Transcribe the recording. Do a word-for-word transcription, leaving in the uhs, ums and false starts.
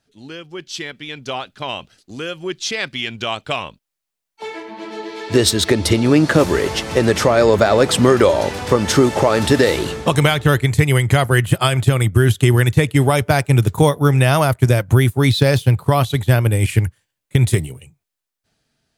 live with champion dot com. live with champion dot com. This is continuing coverage in the trial of Alex Murdaugh from True Crime Today. Welcome back to our continuing coverage. I'm Tony Bruschi. We're going to take you right back into the courtroom now after that brief recess and cross-examination continuing.